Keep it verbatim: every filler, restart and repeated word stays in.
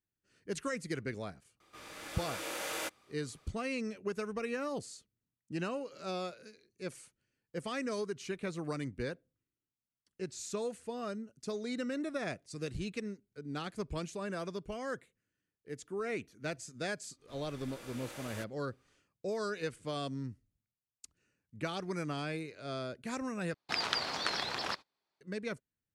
It's great to get a big laugh, but is playing with everybody else. You know, uh, if if I know that Chick has a running bit, it's so fun to lead him into that so that he can knock the punchline out of the park. It's great. That's that's a lot of the, mo- the most fun I have. Or or if um, Godwin and I, uh, Godwin and I have, maybe I've